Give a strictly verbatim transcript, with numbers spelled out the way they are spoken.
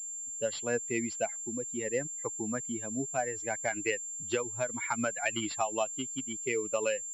دەشڵێت پێویستە حکوومەتی هەرێم حکوومەتی هەموو پارێزگاکان بێت. جەوهەر محەممەد عەلیش هاوڵاتیەکی دیکەی و دەڵێ